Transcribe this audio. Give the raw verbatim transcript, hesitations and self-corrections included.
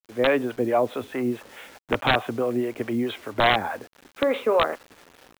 advantages, but he also sees the possibility it can be used for bad. For sure.